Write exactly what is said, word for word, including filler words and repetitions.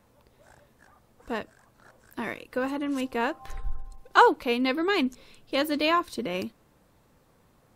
But, alright, go ahead and wake up. Oh, okay, never mind. He has a day off today.